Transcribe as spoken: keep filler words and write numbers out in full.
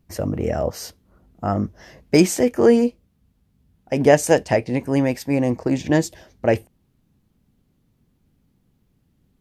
somebody else. Um, basically, I guess that technically makes me an inclusionist, but I